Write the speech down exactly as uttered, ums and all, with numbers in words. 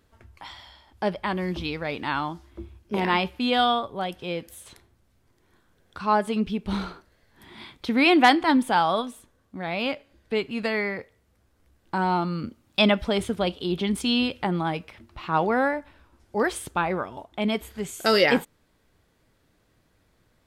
of energy right now. Yeah. And I feel like it's causing people to reinvent themselves, right? But either um, in a place of like agency and like power or spiral. And it's this. Oh, yeah. It's